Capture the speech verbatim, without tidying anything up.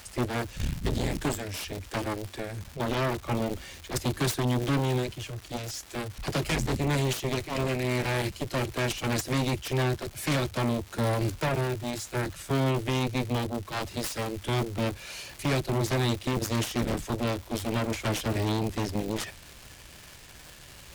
egy ilyen közönségteremtő nagy alkalom, és ezt így köszönjük Dominek is, aki ezt hát a kezdeti nehézségek ellenére kitartással ezt végigcsináltak. A fiatalok parádézták föl végig magukat, hiszen több fiatalok zenei képzésével foglalkozó Marosvásárhelyi intézmény is